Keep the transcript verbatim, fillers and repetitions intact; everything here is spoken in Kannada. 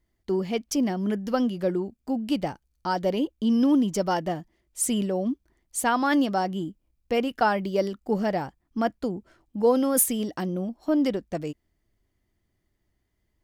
ಮತ್ತು ಹೆಚ್ಚಿನ ಮೃದ್ವಂಗಿಗಳು ಕುಗ್ಗಿದ (ಆದರೆ ಇನ್ನೂ ನಿಜವಾದ) ಸೀಲೋಮ್ ಸಾಮಾನ್ಯವಾಗಿ ಪೆರಿಕಾರ್ಡಿಯಲ್ ಕುಹರ ಮತ್ತು ಗೋನೋಸೀಲ್ ಅನ್ನು ಹೊಂದಿರುತ್ತವೆ.